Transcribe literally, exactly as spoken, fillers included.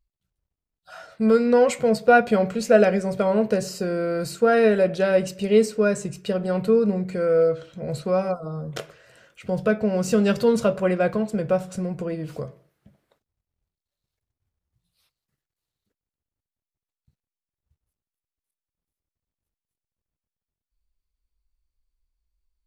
Me- Non, je pense pas. Puis en plus, là, la résidence permanente, elle se... soit elle a déjà expiré, soit elle s'expire bientôt. Donc, euh, en soi, euh, je pense pas qu'on... Si on y retourne, ce sera pour les vacances, mais pas forcément pour y vivre, quoi.